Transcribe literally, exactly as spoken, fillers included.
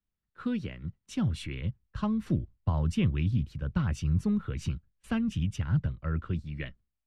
科研、教学、康复、保健为一体的大型综合性三级甲等儿科医院。